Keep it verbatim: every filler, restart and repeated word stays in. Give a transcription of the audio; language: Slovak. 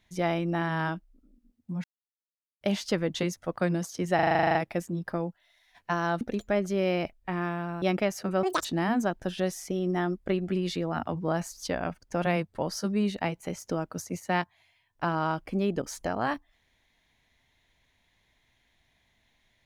aj na možno ešte väčšej spokojnosti zákazníkov. A v prípade a Janka, ja som veľmi vďačná za to, že si nám priblížila oblasť, v ktorej pôsobíš, aj cestu, ako si sa a, k nej dostala.